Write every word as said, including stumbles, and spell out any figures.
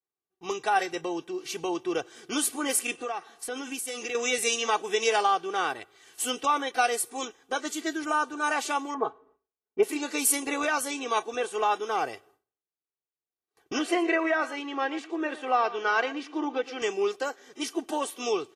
mâncare de băutură și băutură. Nu spune Scriptura să nu vi se îngreuieze inima cu venirea la adunare. Sunt oameni care spun, dar de ce te duci la adunare așa mult, mă? E frică că îi se îngreuiază inima cu mersul la adunare. Nu se îngreuiază inima nici cu mersul la adunare, nici cu rugăciune multă, nici cu post mult.